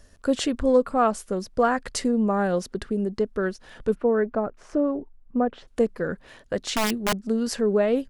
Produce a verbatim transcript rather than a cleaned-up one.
Could she pull across those black two miles between the dippers before it got so much thicker that she would lose her way?